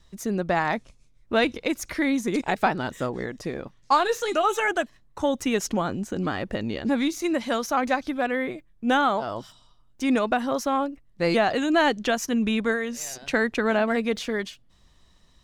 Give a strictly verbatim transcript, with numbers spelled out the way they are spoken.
It's in the back. Like, it's crazy. I find that so weird, too. Honestly, those are the cultiest ones, in my opinion. Have you seen the Hillsong documentary? No. Oh. Do you know about Hillsong? They... Yeah, isn't that Justin Bieber's yeah. church or whatever? Like a church.